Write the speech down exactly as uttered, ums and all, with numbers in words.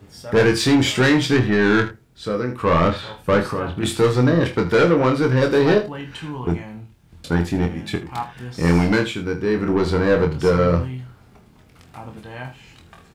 that it seems strange to hear Southern Cross by Crosby, Stills and Nash, but they're the ones that had the hit. Blade Tool again. nineteen eighty-two. And, and we mentioned that David was an avid uh, out of the dash.